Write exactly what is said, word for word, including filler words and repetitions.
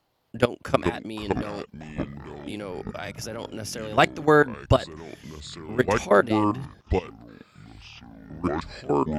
don't come don't at me come and don't, me and don't you know, because I, I don't necessarily like the word, but retarded. Like the word, but retarded.